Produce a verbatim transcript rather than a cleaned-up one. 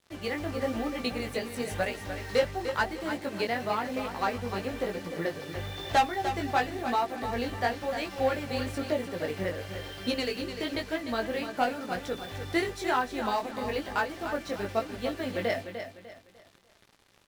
இரண்டு முதல் மூன்று டிகிரி செல்சியஸ் வரை வெப்பம் அதிகரிக்கும் என வானிலை ஆய்வு மையம் தெரிவித்துள்ளது. தமிழகத்தின் பல்வேறு மாவட்டங்களில் தற்போதைய கோடை வெயில் சுட்டரித்து வருகிறது. இந்நிலையில் திண்டுக்கல், மதுரை, கரூர் மற்றும் திருச்சி ஆகிய மாவட்டங்களில் அதிகபட்ச வெப்பம் இயல்பை விட